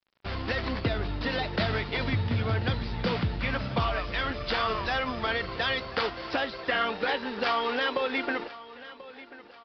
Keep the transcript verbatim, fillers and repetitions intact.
Legendary, just like Eric, M V P, run up the scope. Get a ball like Aaron Jones, let him run it down his throat. Touchdown, glasses on, Lambo leaping the